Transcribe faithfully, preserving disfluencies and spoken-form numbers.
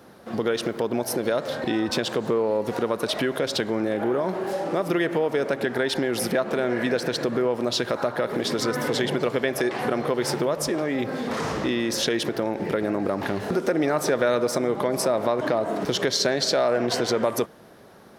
Bo graliśmy pod mocny wiatr i ciężko było wyprowadzać piłkę, szczególnie górą. No a w drugiej połowie, tak jak graliśmy już z wiatrem, widać też to było w naszych atakach. Myślę, że stworzyliśmy trochę więcej bramkowych sytuacji, no i, i strzeliśmy tą upragnioną bramkę. Determinacja, wiara do samego końca, walka, troszkę szczęścia, ale myślę, że bardzo